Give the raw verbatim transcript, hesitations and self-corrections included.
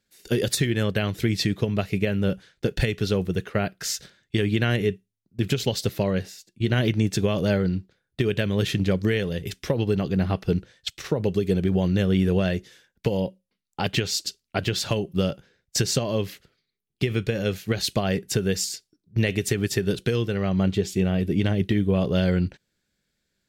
a two nil down, three two comeback again that that papers over the cracks. You know, United, they've just lost to Forest. United need to go out there and do a demolition job, really. It's probably not going to happen. It's probably going to be one nil either way. But I just I just hope that to sort of give a bit of respite to this negativity that's building around Manchester United, that United do go out there and